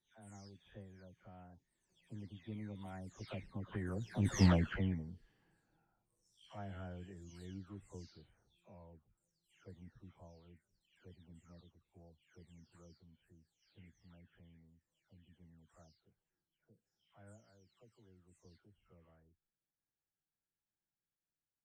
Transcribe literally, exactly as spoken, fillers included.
And I would say that uh, in the beginning of my professional career, until my training, I had a razor focus of getting through college, getting into medical school, getting into residency, finishing my training, and beginning a practice. So I, I had such a razor focus that I